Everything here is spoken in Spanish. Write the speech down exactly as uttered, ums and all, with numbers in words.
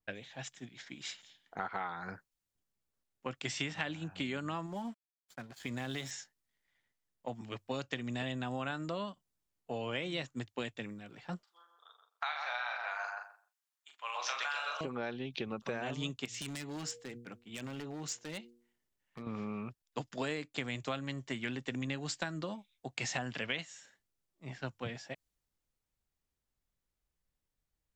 La dejaste difícil. Ajá. Porque si es alguien que yo no amo, a las finales o me puedo terminar enamorando o ella me puede terminar dejando. Ajá. Y por otro lado, con alguien que no te con alguien que sí me guste, pero que yo no le guste, mm. o puede que eventualmente yo le termine gustando o que sea al revés. Eso puede ser.